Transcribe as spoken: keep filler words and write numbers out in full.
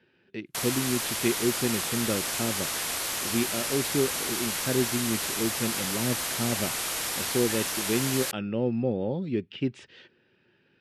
calling you to say open a single cover. We are also encouraging you to open a live cover so that when you are no more, your kids